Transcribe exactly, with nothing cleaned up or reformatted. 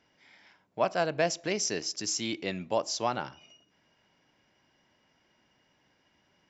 What are the best places to see in Botswana?